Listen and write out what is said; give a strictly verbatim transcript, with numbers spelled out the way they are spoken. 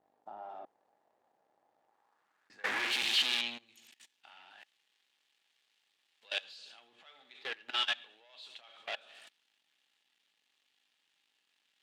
Uh, Richard King. Uh, bless. Uh, we probably won't get there tonight, but we'll also talk about